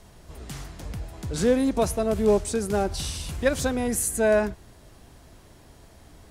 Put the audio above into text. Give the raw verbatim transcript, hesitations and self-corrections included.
Jury postanowiło przyznać pierwsze miejsce